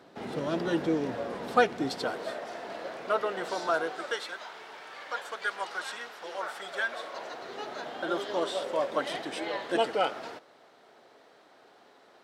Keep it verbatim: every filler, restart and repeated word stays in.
So I'm going to fight this charge, not only for my reputation, but for democracy, for all Fijians, and of course for our constitution. Thank you.